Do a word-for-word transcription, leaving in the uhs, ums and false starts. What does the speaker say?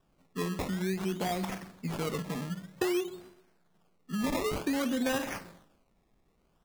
So she use it as zero point two. Then modulus